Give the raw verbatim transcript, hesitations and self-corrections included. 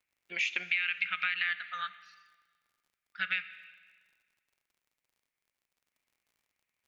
Görmüştüm bir ara bir haberlerde falan. Tabii.